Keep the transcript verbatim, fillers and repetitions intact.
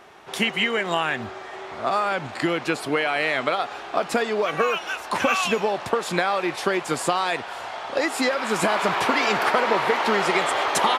Keep you in line. I'm good just the way I am, but I, I'll tell you what, her questionable personality traits aside, Lacey Evans has had some pretty incredible victories against top